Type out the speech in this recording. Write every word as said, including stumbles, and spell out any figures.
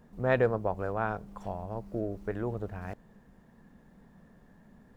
แม่เดินมาบอกเลยว่าขอว่ากูเป็นลูกคนสุดท้าย